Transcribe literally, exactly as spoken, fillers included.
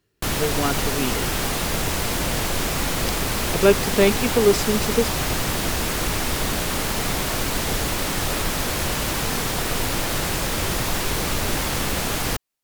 We want to read it. I'd like to thank you for listening to this.